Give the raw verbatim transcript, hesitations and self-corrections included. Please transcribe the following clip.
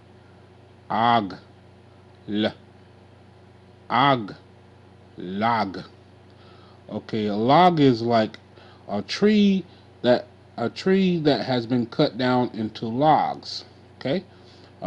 आग, ल, आग, log. Okay, a log is like a tree that a tree that has been cut down into logs. Okay.